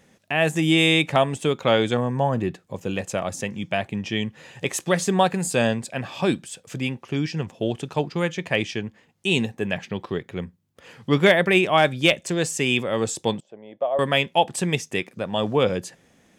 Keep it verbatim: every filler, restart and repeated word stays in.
As the year comes to a close, I'm reminded of the letter I sent you back in June, expressing my concerns and hopes for the inclusion of horticultural education in the national curriculum. Regrettably, I have yet to receive a response from you, but I remain optimistic that my words